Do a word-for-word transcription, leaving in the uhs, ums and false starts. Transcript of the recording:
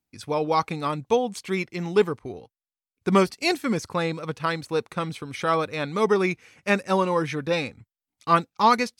while walking on Bold Street in Liverpool. The most infamous claim of a time slip comes from Charlotte Ann Moberly and Eleanor Jourdain. On August